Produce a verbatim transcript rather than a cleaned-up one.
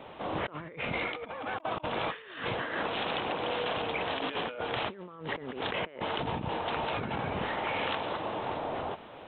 Sorry. Your mom's gonna be pissed.